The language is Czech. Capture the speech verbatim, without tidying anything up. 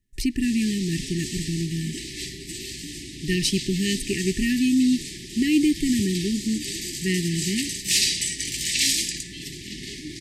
připravila Martina Urbanová. Další pohádky a vyprávění najdete na mém blogu w w w